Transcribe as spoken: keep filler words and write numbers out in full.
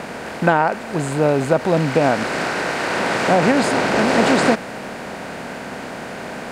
knot was the Zeppelin bend. Now here's an interesting